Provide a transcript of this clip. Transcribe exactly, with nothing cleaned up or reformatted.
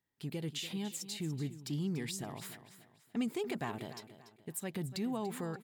You get a chance to redeem yourself. I mean, think about it. It's like a do-over